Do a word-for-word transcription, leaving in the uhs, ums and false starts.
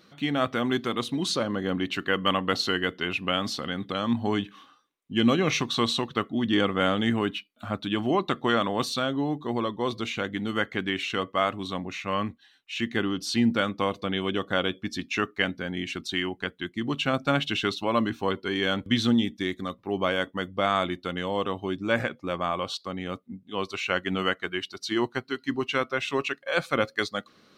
Kínát említed, azt muszáj megemlítsük ebben a beszélgetésben szerintem, hogy ugye nagyon sokszor szoktak úgy érvelni, hogy hát ugye voltak olyan országok, ahol a gazdasági növekedéssel párhuzamosan sikerült szinten tartani, vagy akár egy picit csökkenteni is a cé o kettő kibocsátást, és ezt valami fajta ilyen bizonyítéknak próbálják meg beállítani arra, hogy lehet leválasztani a gazdasági növekedést a cé o kettő kibocsátásról, csak elfeledkeznek